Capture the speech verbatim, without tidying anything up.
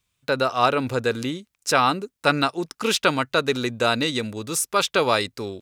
ಆಟದ ಆರಂಭದಲ್ಲಿ ಚಾಂದ್ ತನ್ನ ಉತ್ಕೃಷ್ಟ ಮಟ್ಟದಲ್ಲಿದ್ದಾನೆ ಎಂಬುದು ಸ್ಪಷ್ಟವಾಯಿತು.